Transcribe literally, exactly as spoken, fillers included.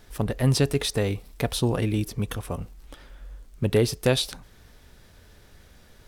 van de N Z X T Capsule Elite microfoon. Met deze test